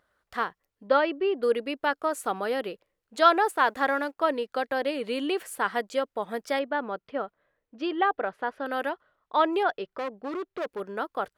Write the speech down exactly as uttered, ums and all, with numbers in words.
ତଥା ଦୈବୀ ଦୁର୍ବିପାକ ସମୟରେ ଜନସାଧାରଣଙ୍କ ନିକଟରେ ରିଲିଫ୍ ସାହାଯ୍ୟ ପହଞ୍ଚାଇବା ମଧ୍ୟ ଜିଲ୍ଲା ପ୍ରଶାସନର ଅନ୍ୟ ଏକ ଗୁରୁତ୍ୱପୂର୍ଣ୍ଣ କର୍ତ୍ତବ୍ୟ ।